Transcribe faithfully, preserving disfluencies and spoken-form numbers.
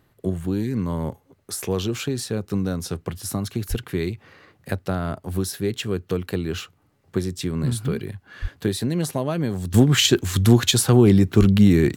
увы, но сложившаяся тенденция протестантских церквей — это высвечивать только лишь позитивные uh-huh. истории. То есть, иными словами, в, двух, в двухчасовой литургии